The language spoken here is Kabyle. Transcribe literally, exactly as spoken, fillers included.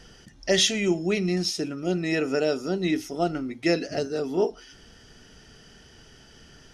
Acu yewwin inselmen irebraben yeffɣen mgal adabu?